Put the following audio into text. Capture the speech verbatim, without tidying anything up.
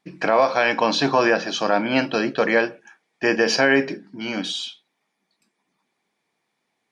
Trabaja en el consejo de asesoramiento editorial de Deseret News.